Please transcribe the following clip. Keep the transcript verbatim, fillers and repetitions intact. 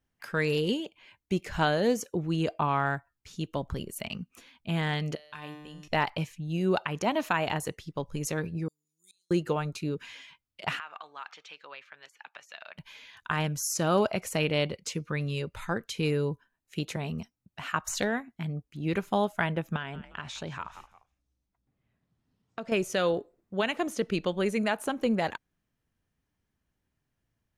create because we are people pleasing. And I think that if you identify as a people pleaser, you're really going to have a lot to take away from this episode. I am so excited to bring you part two featuring Hapster and beautiful friend of mine, Ashley Hoff. Okay, so when it comes to people pleasing, that's something that